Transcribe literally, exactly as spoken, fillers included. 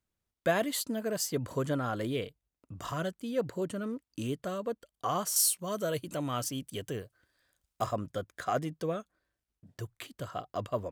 प्यारिस्नगरस्य भोजनालये भारतीयभोजनं एतावत् आस्वादरहितम् आसीत् यत् अहं तत् खादित्वा दुःखितः अभवम्।